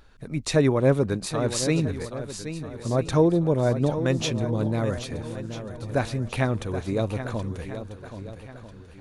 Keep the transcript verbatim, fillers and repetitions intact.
Let me tell you what evidence I have seen of it. And I told him what I had not mentioned in my narrative, of that encounter with the other convict.